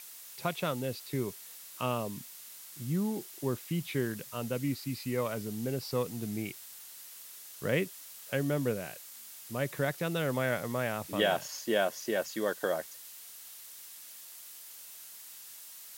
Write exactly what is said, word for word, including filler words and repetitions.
touch on this too. Um, you were featured on W C C O as a Minnesotan to meet, right? I remember that. Am I correct on that, or am I am I off on yes, that? Yes, yes, yes. You are correct.